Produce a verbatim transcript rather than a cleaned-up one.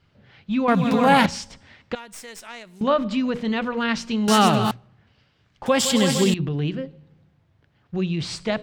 You are blessed. God says, I have loved you with an everlasting love. Question is, will you believe it? Will you step